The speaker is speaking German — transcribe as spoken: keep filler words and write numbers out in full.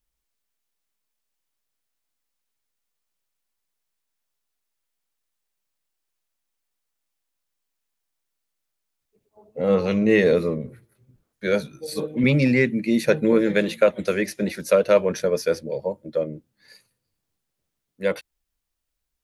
Also, ne, also, ja, so Mini-Läden gehe ich halt nur hin, wenn ich grad unterwegs bin, nicht viel Zeit habe und schnell was zu essen brauche und dann ja.